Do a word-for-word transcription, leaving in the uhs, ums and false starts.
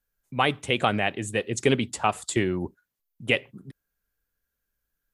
my take on that is that it's going to be tough to get